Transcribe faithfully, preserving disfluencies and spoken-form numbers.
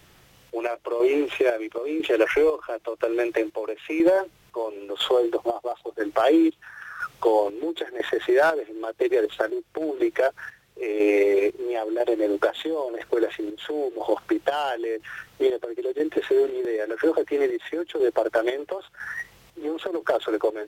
una provincia, mi provincia, La Rioja, totalmente empobrecida, con los sueldos más bajos del país, con muchas necesidades en materia de salud pública, eh, ni hablar en educación, escuelas sin insumos, hospitales. Mire, para que el oyente se dé una idea, La Rioja tiene dieciocho departamentos y un solo caso le comento.